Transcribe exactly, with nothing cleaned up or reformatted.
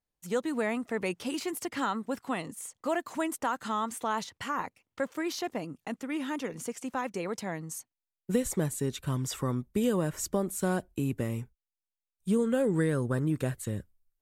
you'll be wearing for vacations to come with Quince. Go to quince.com slash pack for free shipping and three sixty-five day returns. This message comes from B O F sponsor eBay. You'll know real when you get it.